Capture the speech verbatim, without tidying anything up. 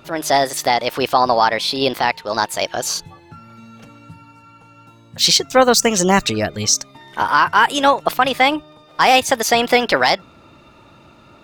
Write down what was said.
Thorn says that if we fall in the water, she, in fact, will not save us. She should throw those things in after you, at least. Uh, I, I, you know, a funny thing? I, I said the same thing to Red.